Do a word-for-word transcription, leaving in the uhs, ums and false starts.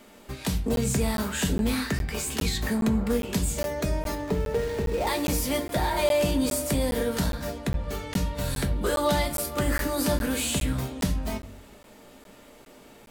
Нельзя уж мягкой слишком быть. Я не святая и не стерва. Бывает, вспыхну, загрущу.